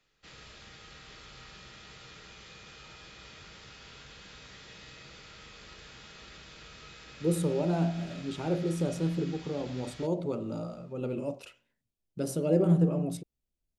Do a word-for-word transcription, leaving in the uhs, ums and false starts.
بص، هو انا مش عارف لسه هسافر بكره مواصلات ولا ولا بالقطر، بس غالبا هتبقى مواصلات.